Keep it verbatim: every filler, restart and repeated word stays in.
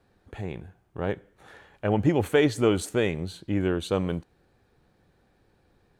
pain, right? And when people face those things, either some